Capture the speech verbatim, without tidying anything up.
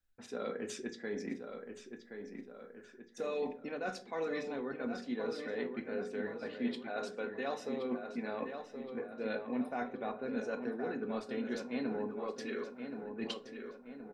So it's it's crazy. So it's it's crazy. So it's it's crazy. So you know that's part of the reason I work on mosquitoes, right? Because they're a huge pest, but they also, you know, the, the one fact about them is that they're really the most dangerous animal in the world too. Animal, they,